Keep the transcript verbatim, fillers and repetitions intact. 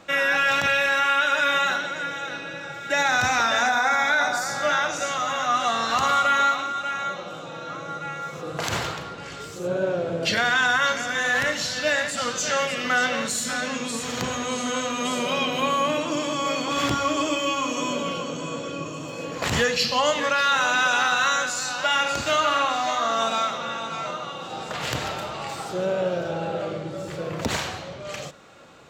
چون منصور یک عمر است بردارم